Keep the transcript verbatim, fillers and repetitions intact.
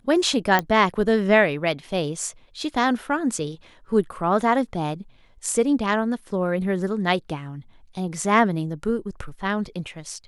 When she got back with a very red face, she found Phronsie, who had crawled out of bed, sitting down on the floor in her little nightgown, and examining the boot with profound interest.